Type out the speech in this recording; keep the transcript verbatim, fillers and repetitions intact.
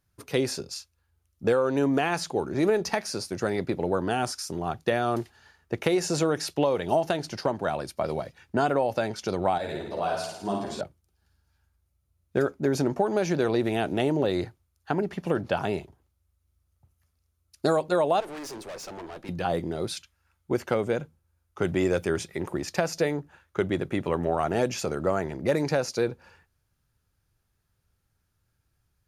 of cases. There are new mask orders. Even in Texas, they're trying to get people to wear masks and lock down. The cases are exploding, all thanks to Trump rallies, by the way. Not at all thanks to the rioting in the last month or so. There, there's an important measure they're leaving out, namely, how many people are dying? There are, there are a lot of reasons why someone might be diagnosed with COVID. Could be that there's increased testing. Could be that people are more on edge, so they're going and getting tested.